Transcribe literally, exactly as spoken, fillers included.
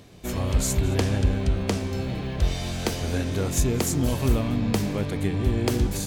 Fast leer, wenn das jetzt noch lang weitergeht.